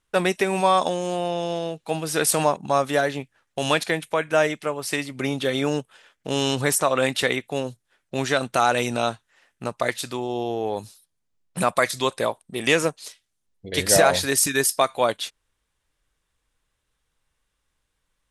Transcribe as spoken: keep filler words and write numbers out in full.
Também tem uma, um, como se fosse uma, uma viagem romântica, a gente pode dar aí para vocês de brinde aí um, um restaurante aí com um jantar aí na, na parte do, na parte do hotel, beleza? O que que você acha Legal. desse, desse pacote?